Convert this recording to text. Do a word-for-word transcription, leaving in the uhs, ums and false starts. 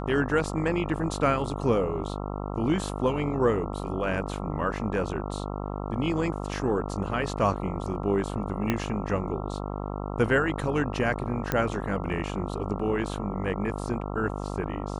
They were dressed in many different styles of clothes, the loose flowing robes of the lads from the Martian deserts, the knee-length shorts and high stockings of the boys from the Venusian jungles, the vari-colored jacket and trouser combinations of the boys from the magnificent Earth cities.